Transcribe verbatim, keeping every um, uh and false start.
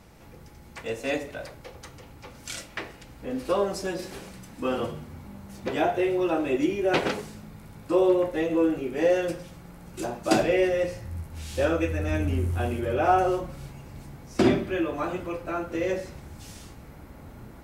es esta. Entonces, bueno, ya tengo la medida, todo, tengo el nivel, las paredes, tengo que tener anivelado. Siempre lo más importante es